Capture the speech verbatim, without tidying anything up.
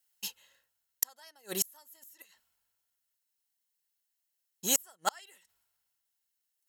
ただいまより参戦する。いざ参る。